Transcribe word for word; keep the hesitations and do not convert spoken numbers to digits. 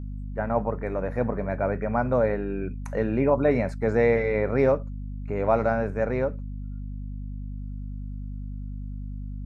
Ya no, porque lo dejé, porque me acabé quemando el, el League of Legends, que es de Riot, que Valorant es de Riot.